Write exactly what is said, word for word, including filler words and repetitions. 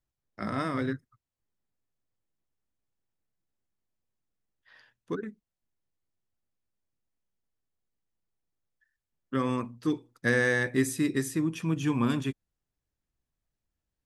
Ah, olha, foi pronto. É, esse, esse último Jumanji,